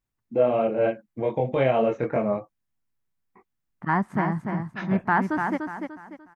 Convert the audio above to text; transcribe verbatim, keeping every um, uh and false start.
Da hora, é. Vou acompanhar lá seu canal. Tá certo. Me passa o seu.